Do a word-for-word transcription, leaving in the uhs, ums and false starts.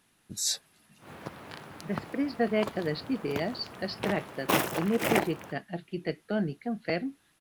Després de dècades d'idees, es tracta del primer projecte arquitectònic en ferm